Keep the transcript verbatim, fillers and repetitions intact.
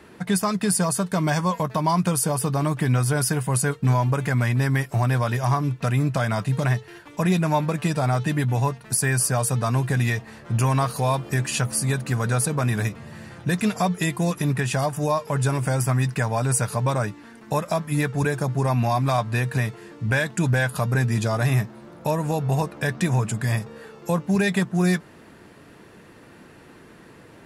पाकिस्तान की सियासत का महवर और तमाम तर सियासतदानों की नजरें सिर्फ और सिर्फ नवंबर के महीने में होने वाली अहम तरीन तैनाती पर हैं और ये नवंबर की तैनाती भी बहुत से सियासतदानों के लिए ड्रोना ख्वाब एक शख्सियत की वजह से बनी रही। लेकिन अब एक और इंकशाफ हुआ और जनरल फैज हमीद के हवाले से खबर आई और अब ये पूरे का पूरा मामला आप देख लें, बैक टू बैक खबरें दी जा रही हैं और वो बहुत एक्टिव हो चुके हैं और पूरे के पूरे